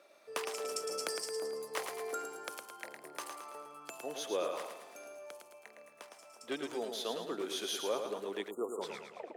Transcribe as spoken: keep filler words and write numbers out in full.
Bonsoir. De nouveau ensemble ce soir dans nos lectures journaux.